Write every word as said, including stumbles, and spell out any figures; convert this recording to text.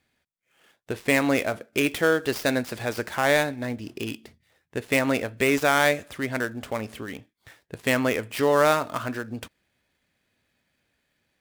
The family of Ater, descendants of Hezekiah, ninety-eight. The family of Bezai, three hundred twenty-three. The family of Jorah, one hundred twenty.